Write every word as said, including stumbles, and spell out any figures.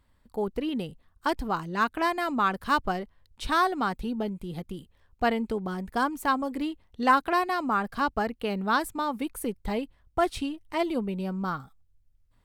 કોતરીને અથવા લાકડાના માળખા પર છાલમાંથી બનતી હતી, પરંતુ બાંધકામ સામગ્રી લાકડાના માળખા પર કેનવાસમાં વિકસિત થઈ, પછી એલ્યુમિનિયમમાં.